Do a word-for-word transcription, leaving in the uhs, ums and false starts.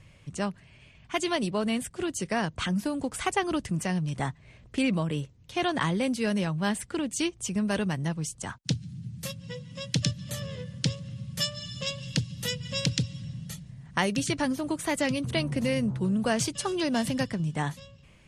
이죠. 하지만 이번엔 스크루지가 방송국 사장으로 등장합니다. 빌 머리, 캐런 알렌 주연의 영화 스크루지 지금 바로 만나보시죠. 아이비씨 방송국 사장인 프랭크는 돈과 시청률만 생각합니다.